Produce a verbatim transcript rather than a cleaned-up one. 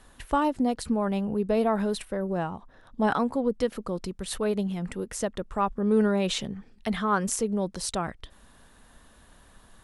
At five next morning, we bade our host farewell, my uncle with difficulty persuading him to accept a proper remuneration, and Hans signaled the start.